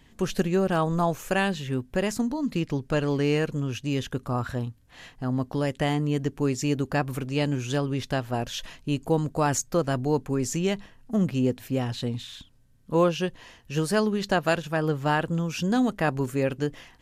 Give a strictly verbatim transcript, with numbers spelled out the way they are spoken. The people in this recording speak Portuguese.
Posterior ao naufrágio, parece um bom título para ler nos dias que correm. É uma coletânea de poesia do cabo-verdiano José Luís Tavares e, como quase toda a boa poesia, um guia de viagens. Hoje, José Luís Tavares vai levar-nos não a Cabo Verde,